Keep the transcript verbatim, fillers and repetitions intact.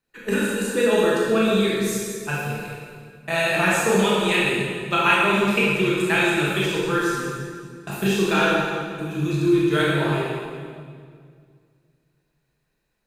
It's been over twenty years, I think. And I still want the ending, but I know he can't do it because now he's an official person. Official guy who's doing Dragon Ball.